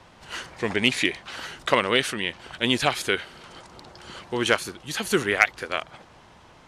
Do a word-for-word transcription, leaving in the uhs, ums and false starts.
from beneath you, coming away from you, and you'd have to, what would you have to do? You'd have to react to that.